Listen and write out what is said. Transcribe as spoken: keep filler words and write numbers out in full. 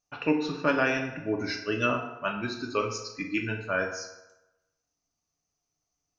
Nachdruck zu verleihen, drohte Springer, man müsste sonst ggf.